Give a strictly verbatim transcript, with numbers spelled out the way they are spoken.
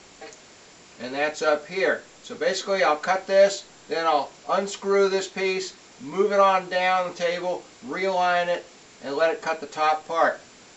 and that's up here. So basically I'll cut this, then I'll unscrew this piece, move it on down the table, realign it, and let it cut the top part.